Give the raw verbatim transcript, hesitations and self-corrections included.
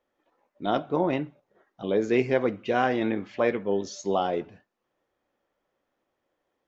Not going unless they have a giant inflatable slide.